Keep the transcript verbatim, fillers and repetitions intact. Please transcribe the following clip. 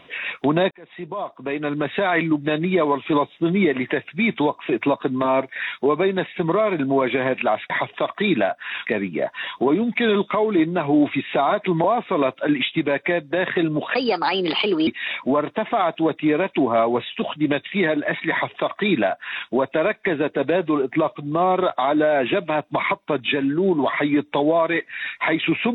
هناك سباق بين المساعي اللبنانية والفلسطينية لتثبيت وقف إطلاق النار وبين استمرار المواجهات العسكرية الثقيلة عسكرية، ويمكن القول إنه في الساعات المواصلة الاشتباكات داخل مخيم عين الحلوة وارتفعت وتيرتها واستخدمت فيها الأسلحة الثقيلة، وتركز تبادل إطلاق النار على جبهة محطة جلول وحي الطوارئ حيث